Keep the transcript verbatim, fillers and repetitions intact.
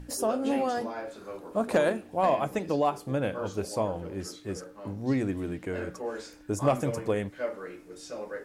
Song okay, wow, I think the last minute of this song is, is really, really good. There's nothing to blame.